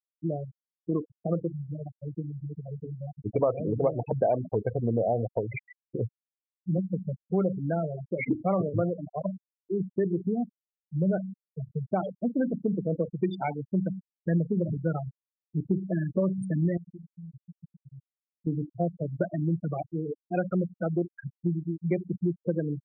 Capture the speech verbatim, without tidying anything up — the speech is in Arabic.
لا طرق حركة الجارة حركة الجارة حركة الجارة بتبقى بتبقى لحد قمح وتاخد منه قمح نفس التسهولة في اللعبة الكرم والله العرب ايه السر فيها ان انا استمتع تحس ان انت بتمسك انت ما بتفتش حاجة انت لما تزرع الزرعة وتبقى تقعد تستناها وبتخطط بقى ان انت بعد انا خمس ساعات دول جبت فلوس كذا من